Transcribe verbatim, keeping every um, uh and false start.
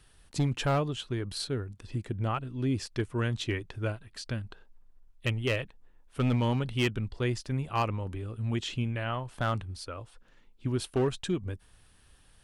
It seemed childishly absurd that he could not at least differentiate to that extent. And yet, from the moment he had been placed in the automobile in which he now found himself, he was forced to admit